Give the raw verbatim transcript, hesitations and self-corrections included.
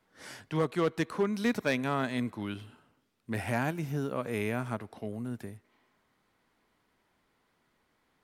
Du har gjort det kun lidt ringere end Gud. Med herlighed og ære har du kronet det.